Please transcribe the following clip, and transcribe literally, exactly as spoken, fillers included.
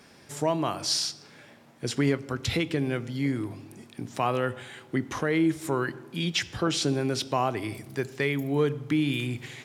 from us as we have partaken of you. And Father, we pray for each person in this body that they would be